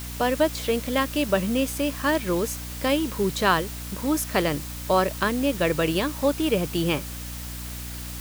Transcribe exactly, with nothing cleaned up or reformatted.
पर्वत श्रृंखला के बढ़ने से हर रोज़ कई भूचाल, भूस्खलन और अन्य गड़बड़ियाँ होती रहती हैं।